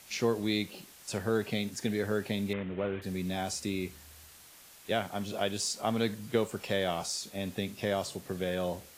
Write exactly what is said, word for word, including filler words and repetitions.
short week. It's a hurricane. It's going to be a hurricane game. The weather's going to be nasty. Yeah, I'm just, I just, I'm going to go for chaos and think chaos will prevail.